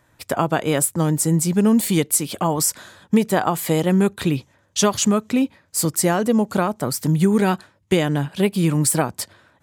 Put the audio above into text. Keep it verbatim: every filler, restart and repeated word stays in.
aber erst neunzehnhundertsiebenundvierzig aus, mit der Affäre Möckli. Georges Möckli, Sozialdemokrat aus dem Jura, Berner Regierungsrat.